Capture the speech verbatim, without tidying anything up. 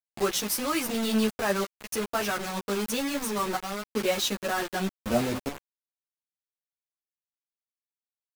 Больше всего изменений в правилах противопожарного поведения взволновало курящих граждан.